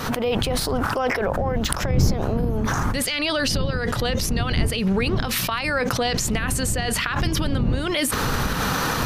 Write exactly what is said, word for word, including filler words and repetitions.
but it just looked like an orange crescent moon. This annular solar eclipse, known as a ring of fire eclipse, NASA says happens when the moon is